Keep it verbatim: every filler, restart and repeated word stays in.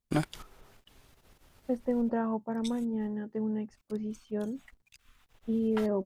¿no? Pues tengo un trabajo para mañana, tengo una exposición y debo